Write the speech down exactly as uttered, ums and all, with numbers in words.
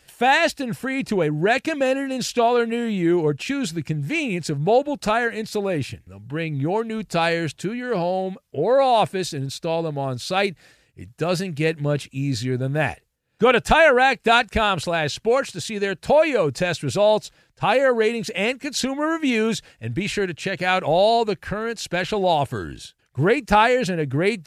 Fast and free to a recommended installer near you, or choose the convenience of mobile tire installation. They'll bring your new tires to your home or office and install them on site. It doesn't get much easier than that. Go to Tire Rack dot com slash sports to see their Toyo test results, tire ratings, and consumer reviews, and be sure to check out all the current special offers. Great tires and a great